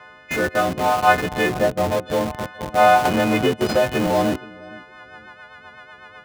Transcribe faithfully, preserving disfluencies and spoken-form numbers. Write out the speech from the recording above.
First down ball, I just did that on that thing. Uh, and then we did the second one.